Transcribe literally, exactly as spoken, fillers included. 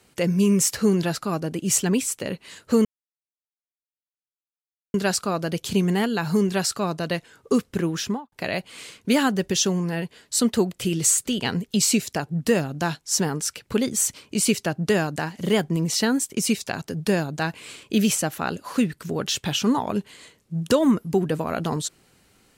Det är minst hundra skadade islamister, hundra skadade kriminella, hundra skadade upprorsmakare. Vi hade personer som tog till sten i syfte att döda svensk polis, i syfte att döda räddningstjänst, i syfte att döda i vissa fall sjukvårdspersonal. De borde vara de